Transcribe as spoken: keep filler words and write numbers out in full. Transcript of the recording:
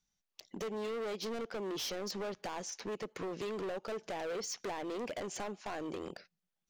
The new regional commissions were tasked with approving local tariffs, planning and some funding.